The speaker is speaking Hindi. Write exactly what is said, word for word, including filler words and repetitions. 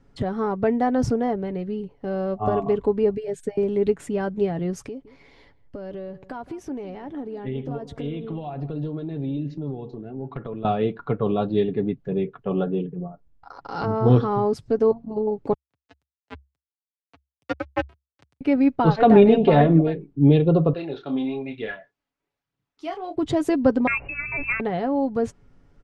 अच्छा हाँ, बंडाना सुना है मैंने भी, अ, पर मेरे हाँ। को भी अभी ऐसे लिरिक्स याद नहीं आ रहे उसके। पर काफी सुने हैं यार हरियाणवी एक तो वो आजकल। एक वो आजकल जो मैंने रील्स में बहुत सुना है, वो खटोला, एक खटोला जेल के भीतर, एक खटोला जेल के बाहर, आ, वो हाँ उस पे तो वो कौन के भी उसका पार्ट आ रहे हैं, मीनिंग क्या है? Part may, to. मेरे को तो पता ही नहीं उसका मीनिंग भी क्या है। यार वो कुछ ऐसे बदमाश है वो बस।